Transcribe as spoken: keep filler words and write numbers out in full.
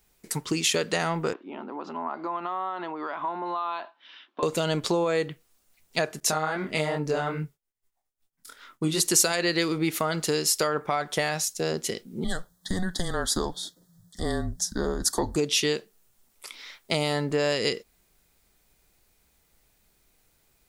complete shutdown, but you know, there wasn't a lot going on and we were at home a lot, both unemployed at the time. And um, we just decided it would be fun to start a podcast uh, to, you know, to entertain ourselves. And uh, it's called Good Shit. And uh, it,